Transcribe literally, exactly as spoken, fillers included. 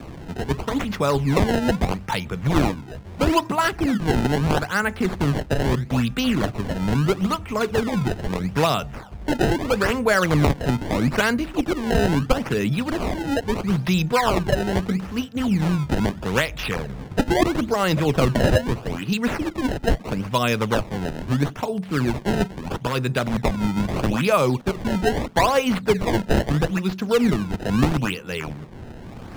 for the twenty twelve Money in the Bank pay-per-view. They were black and blue and had anarchist-inspired D B letters on them that looked like they were written in blood. He came to the ring wearing a Nazi coat, and if you didn't know any better, you would assume that this was D-Bry going in a completely new gimmick direction. According to Bryan's autobiography, he received instructions via the referee, who was told through his office by the W W E C E O that he despised the concept and that he was to remove it immediately.